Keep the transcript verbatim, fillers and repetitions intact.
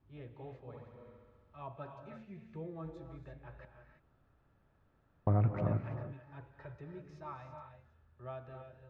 Yeah, go for it. Uh, but if you don't want to be that ac- one o'clock. academic side, rather